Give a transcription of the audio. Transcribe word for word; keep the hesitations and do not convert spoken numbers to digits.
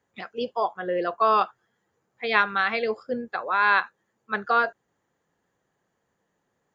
แบบรีบออกมาเลยแล้วก็พยายามมาให้เร็วขึ้นแต่ว่ามันก็